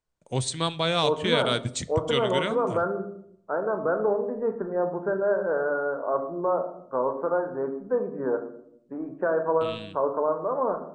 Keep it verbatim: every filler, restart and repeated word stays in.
Osimhen bayağı atıyor Osimhen, herhalde çıktıkça onu Osimhen, görüyorum Osimhen da. ben aynen ben de onu diyecektim ya bu sene e, aslında Galatasaray zevkli de gidiyor. Bir iki ay falan Hmm. çalkalandı ama